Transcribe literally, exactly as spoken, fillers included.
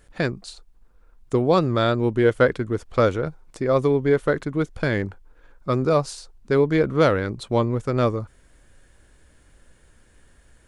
Hence, the one man will be affected with pleasure, the other will be affected with pain, and thus they will be at variance one with another.